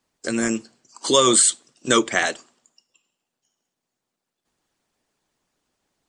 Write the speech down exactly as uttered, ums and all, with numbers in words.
and then close Notepad.